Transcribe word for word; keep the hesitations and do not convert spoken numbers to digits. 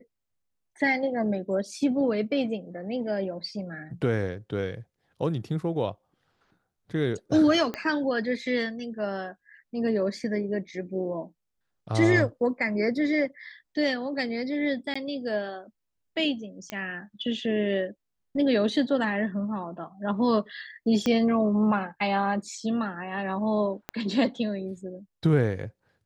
在那个美国西部为背景的那个游戏吗？对对，哦，你听说过这个 我有看过，就是那个那个游戏的一个直播，就是啊？我感觉就是，对，我感觉就是在那个背景下，就是那个游戏做的还是很好的，然后一些那种马呀、骑马呀，然后感觉还挺有意思的。对